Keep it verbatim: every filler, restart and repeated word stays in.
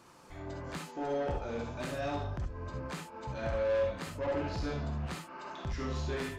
For um, N L, uh, Robinson, Trusty,